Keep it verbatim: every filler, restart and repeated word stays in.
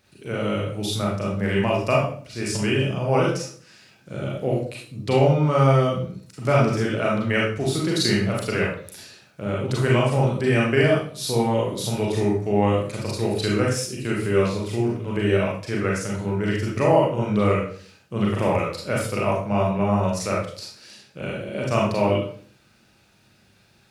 eh, hos studenterna nere i Malta, precis som vi har varit. Eh, och de eh, vände till en mer positiv syn efter det. Eh, och till skillnad från D N B så, som då tror på katastroftillväxt i Q fyra, så tror Nordea att tillväxten kommer att bli riktigt bra under, under kvartalet efter att man bland annat släppt eh, ett antal